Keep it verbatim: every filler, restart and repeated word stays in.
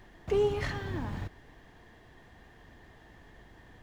ดีค่ะ